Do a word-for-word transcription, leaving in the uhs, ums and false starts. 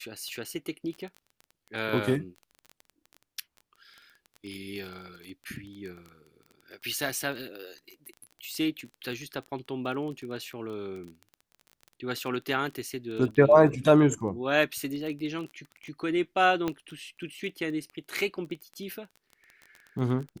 je suis assez technique. Euh, ok. Et, euh, et puis, euh, et puis ça, ça euh, tu sais, tu as juste à prendre ton ballon, tu vas sur le, tu vas sur le terrain, tu essaies de, Le terrain et de- tu t'amuses, quoi. Ouais, puis c'est déjà avec des gens que tu, tu connais pas, donc tout, tout de suite il y a un esprit très compétitif. Mhm.